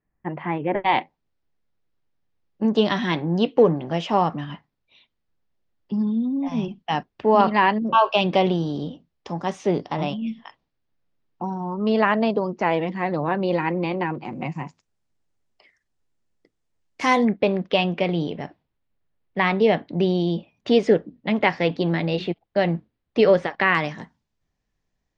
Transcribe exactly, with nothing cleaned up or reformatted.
อาหารไทยก็ได้ จริงๆอาหารญี่ปุ่นก็ชอบนะคะอืใช่มแบบพวกมีร้านข้าวแกงกะหรี่ทงคัตสึอะอ๋อไรอย่างเงี้ยค่ะอ๋อมีร้านในดวงใจไหมคะหรือว่ามีร้านแนะนำแอมไหมคะถ้าเป็นแกงกะหรี่แบบร้านที่แบบดีที่สุดตั้งแต่เคยกินมาในชีวิตเกินที่โอซาก้าเลยค่ะ